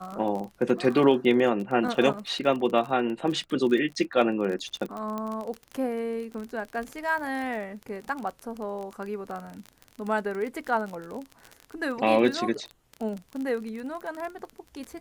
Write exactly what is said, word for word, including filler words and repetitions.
어 그래서 되도록이면 한 저녁 어어. 시간보다 한 삼십 분 정도 일찍 가는 걸 추천. 어, 오케이. 그럼 좀 약간 시간을 이렇게 딱 맞춰서 가기보다는 너 말대로 일찍 가는 걸로. 근데 여기 아, 그치, 윤호, 그치. 어, 근데 여기 윤호견 할매 떡볶이